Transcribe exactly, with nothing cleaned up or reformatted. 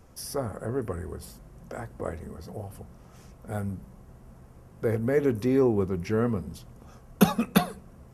So everybody was backbiting. It was awful. And they had made a deal with the Germans